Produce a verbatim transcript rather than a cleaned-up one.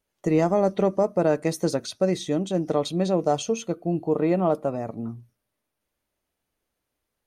Triava la tropa per a aquestes expedicions entre els més audaços que concorrien a la taverna.